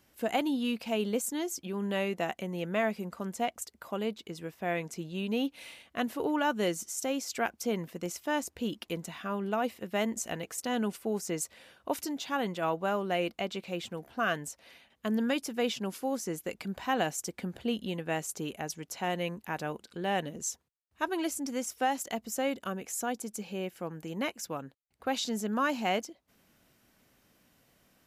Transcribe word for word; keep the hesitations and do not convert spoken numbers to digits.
For any U K listeners, you'll know that in the American context, college is referring to uni. And for all others, stay strapped in for this first peek into how life events and external forces often challenge our well-laid educational plans and the motivational forces that compel us to complete university as returning adult learners. Having listened to this first episode, I'm excited to hear from the next one. Questions in my head: